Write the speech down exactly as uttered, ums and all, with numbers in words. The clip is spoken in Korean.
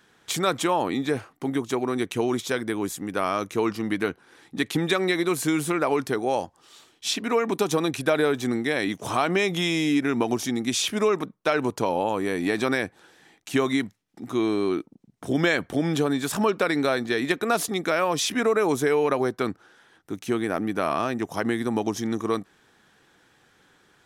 지났죠. 이제 본격적으로 이제 겨울이 시작이 되고 있습니다. 겨울 준비들. 이제 김장 얘기도 슬슬 나올 테고 십일월부터 저는 기다려지는 게 이 과메기를 먹을 수 있는 게 십일월 달부터 예, 예전에 기억이 그 봄에 봄 전이죠. 삼월 달인가 이제 이제 끝났으니까요. 십일월에 오세요라고 했던 그 기억이 납니다. 이제 과메기도 먹을 수 있는 그런